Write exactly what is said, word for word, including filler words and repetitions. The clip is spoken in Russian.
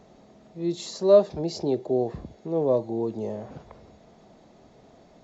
вячеслав мясников новогодняя